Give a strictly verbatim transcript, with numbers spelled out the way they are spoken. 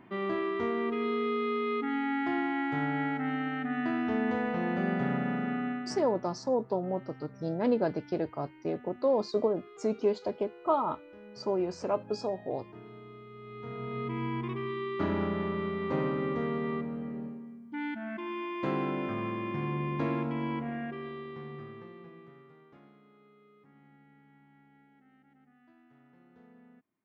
個性を出そうと思った時に何ができるかっていうことをすごい追求した結果、そういうスラップ奏法。